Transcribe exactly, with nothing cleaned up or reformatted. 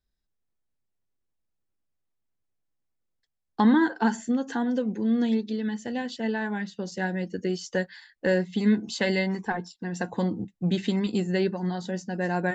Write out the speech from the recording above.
Ama aslında tam da bununla ilgili mesela şeyler var sosyal medyada işte e, film şeylerini tartıştıkları mesela konu- bir filmi izleyip ondan sonrasında beraber